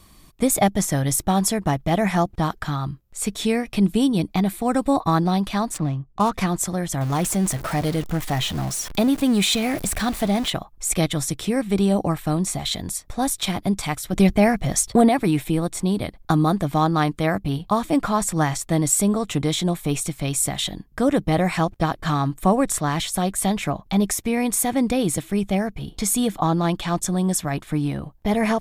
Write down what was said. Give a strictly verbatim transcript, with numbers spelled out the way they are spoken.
This episode is sponsored by BetterHelp dot com. Secure, convenient, and affordable online counseling. All counselors are licensed, accredited professionals. Anything you share is confidential. Schedule secure video or phone sessions, plus chat and text with your therapist whenever you feel it's needed. A month of online therapy often costs less than a single traditional face-to-face session. Go to BetterHelp.com forward slash Psych Central and experience seven days of free therapy to see if online counseling is right for you. BetterHelp